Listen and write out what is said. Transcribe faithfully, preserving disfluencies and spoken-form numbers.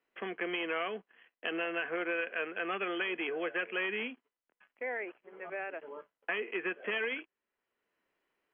from Camino, and then I heard a, an, another lady. Who was that lady? Terry in Nevada. Hey, is it Terry?